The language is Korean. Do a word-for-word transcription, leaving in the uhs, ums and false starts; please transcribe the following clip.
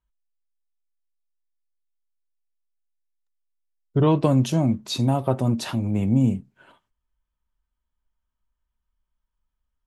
그러던 중 지나가던 장님이